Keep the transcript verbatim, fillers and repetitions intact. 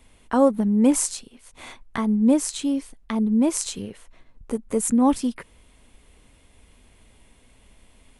Oh, the mischief, and mischief, and mischief that this naughty